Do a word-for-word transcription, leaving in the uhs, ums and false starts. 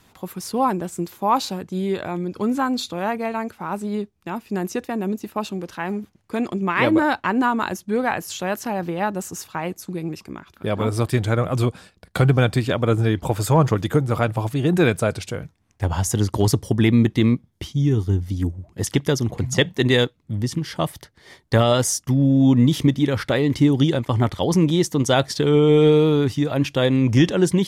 Professoren, das sind Forscher, die äh, mit unseren Steuergeldern quasi ja, finanziert werden, damit sie Forschung betreiben können. Und meine ja, Annahme als Bürger, als Steuerzahler wäre, dass es frei zugänglich gemacht wird. Ja, aber ja. das ist auch die Entscheidung. Also da könnte man natürlich, aber da sind ja die Professoren schuld, die könnten es auch einfach auf ihre Internetseite stellen. Da hast du das große Problem mit dem Peer Review. Es gibt da so ein Konzept in der Wissenschaft, dass du nicht mit jeder steilen Theorie einfach nach draußen gehst und sagst, äh, hier Einstein gilt alles nicht,